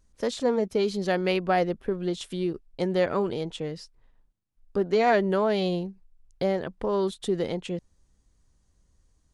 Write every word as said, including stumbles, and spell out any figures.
Such limitations are made by the privileged few in their own interest, but they are annoying and opposed to the interest